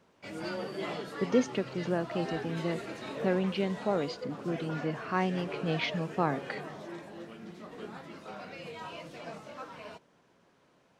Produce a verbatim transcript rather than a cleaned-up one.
The district is located in the Thuringian Forest, including the Hainich National Park.